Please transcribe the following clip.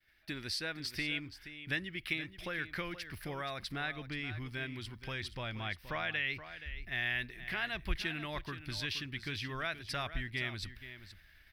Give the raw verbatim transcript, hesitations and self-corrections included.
into the sevens team. Then you became player coach before Alex Magleby, who then was replaced by Mike Friday, and kind of put you in an awkward position because you were at the top of your game as a